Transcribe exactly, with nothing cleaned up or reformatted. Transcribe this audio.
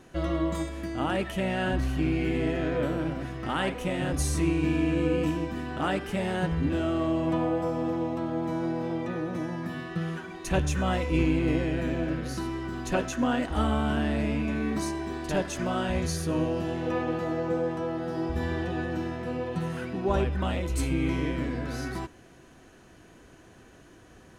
I can't hear, I can't see, I can't know. Touch my ears, touch my eyes, touch my soul. Wipe my tears,